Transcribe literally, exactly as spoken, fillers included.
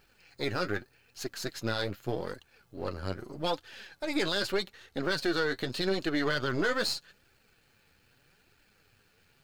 eight hundred, six six nine, four one hundred. Walt, and again, last week, investors are continuing to be rather nervous